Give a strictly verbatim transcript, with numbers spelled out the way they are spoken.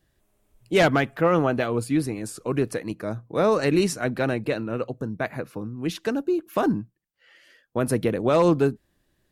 Yeah, my current one that I was using is Audio-Technica. Well, at least I'm gonna get another open back headphone, which is gonna be fun once I get it. Well, the